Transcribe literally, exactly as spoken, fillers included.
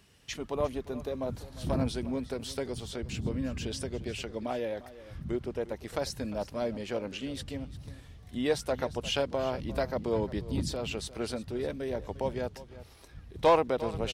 Mieliśmy ponownie ten temat z panem Zygmuntem, z tego co sobie przypominam, trzydziestego pierwszego maja, jak był tutaj taki festyn nad Małym Jeziorem Żnińskim i jest taka potrzeba i taka była obietnica, że sprezentujemy jako powiat torbę